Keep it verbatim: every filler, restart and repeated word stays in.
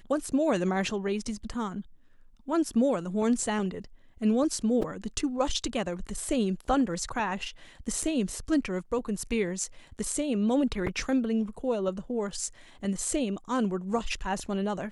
Once more the marshal raised his baton. Once more the horn sounded, and once more the two rushed together with the same thunderous crash, the same splinter of broken spears, the same momentary trembling recoil of the horse, and the same onward rush past one another.